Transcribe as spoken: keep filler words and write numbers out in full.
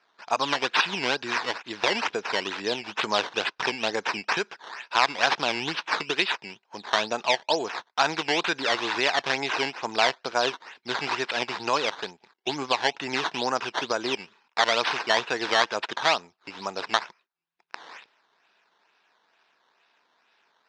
Aber Magazine, die sich auf Events spezialisieren, wie zum Beispiel das Printmagazin Tipp, haben erstmal nichts zu berichten und fallen dann auch aus. Angebote, die also sehr abhängig sind vom Live-Bereich, müssen sich jetzt eigentlich neu erfinden, um überhaupt die nächsten Monate zu überleben. Aber das ist leichter gesagt als getan, wie man das macht.